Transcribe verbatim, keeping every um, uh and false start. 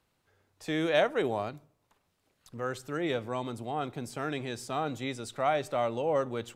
to everyone. Verse three of Romans one, concerning His Son, Jesus Christ, our Lord, which